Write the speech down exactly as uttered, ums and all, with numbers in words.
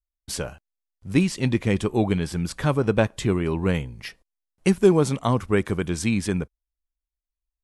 These indicator organisms cover the bacterial range. If there was an outbreak of a disease in the